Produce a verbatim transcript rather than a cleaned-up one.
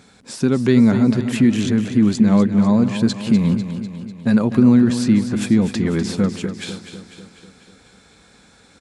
Instead of being a hunted fugitive, he was now acknowledged as king and openly received the fealty of his subjects.